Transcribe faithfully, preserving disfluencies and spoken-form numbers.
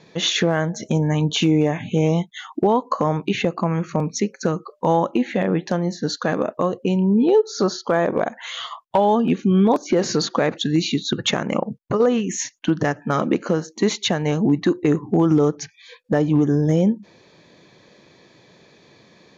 Restaurant in Nigeria here. Welcome if you're coming from TikTok, or if you're a returning subscriber or a new subscriber, or you've not yet subscribed to this YouTube channel. Please do that now, because this channel we do a whole lot that you will learn